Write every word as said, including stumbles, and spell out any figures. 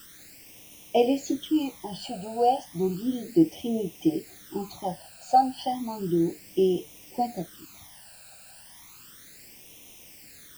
Elle est située au sud-ouest de l'île de Trinité, entre San Fernando et Pointe-à-Pitre.